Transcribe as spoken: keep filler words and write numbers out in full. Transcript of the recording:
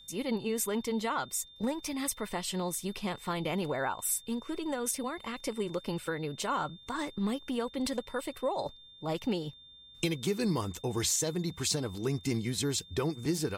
you didn't use LinkedIn Jobs. LinkedIn has professionals you can't find anywhere else, including those who aren't actively looking for a new job, but might be open to the perfect role, like me. In a given month, over seventy percent of LinkedIn users don't visit